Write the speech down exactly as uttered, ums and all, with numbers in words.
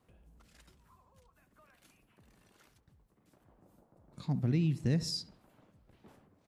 Can't believe this.